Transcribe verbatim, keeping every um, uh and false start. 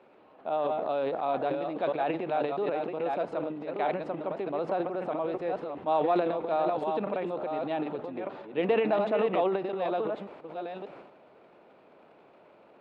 దాని మీద ఇంకా క్లారిటీ రాలేదు. రైతు భరోసాకు సంబంధించి కేబినెట్ సబ్ కమిటీ మరోసారి కూడా సమావేశం అవ్వాలని ఒక సూచనపరంగా ఒక నిర్ణయానికి వచ్చింది. రెండే రెండు అంశాలు కౌలు రైతులను ఎలా